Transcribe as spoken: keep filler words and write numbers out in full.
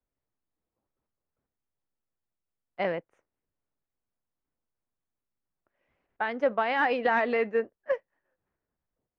Evet. Bence bayağı ilerledin.